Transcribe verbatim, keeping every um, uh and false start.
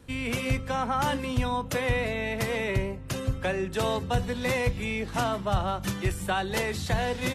कहानियों पे कल जो बदलेगी हवा, ये साले शर